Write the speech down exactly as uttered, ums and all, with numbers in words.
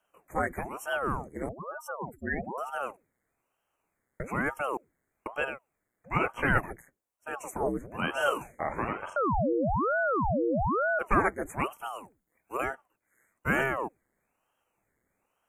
Why couldn't you, you know, so weird, so. Where you go? Better. What's your It's always right now. The product that's right now. Where? Where?